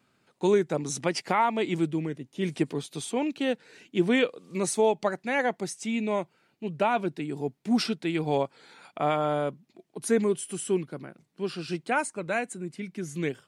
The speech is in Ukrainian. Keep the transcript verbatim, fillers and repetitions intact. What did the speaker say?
коли там з батьками, і ви думаєте тільки про стосунки, і ви на свого партнера постійно ну, давите його, пушите його е, оцими от стосунками. Тому що життя складається не тільки з них.